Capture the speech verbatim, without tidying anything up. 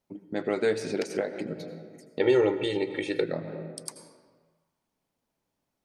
Me pole tõesti sellest rääkinud. Ja minul on piinlik küsida ka.